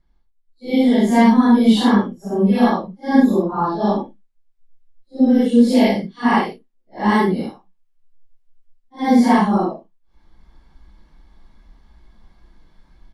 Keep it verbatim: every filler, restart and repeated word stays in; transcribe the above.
接着在画面上从右向左滑动，就会出现 Hide 的按钮。按下后，